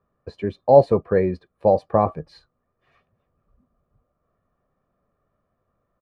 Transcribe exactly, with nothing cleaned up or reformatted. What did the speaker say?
ancestors also praised false prophets.